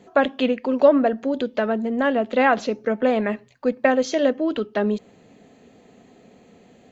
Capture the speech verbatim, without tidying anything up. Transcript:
Parkilikul kombel puudutavad need naljad reaalseid probleeme, kuid peale selle puudutamise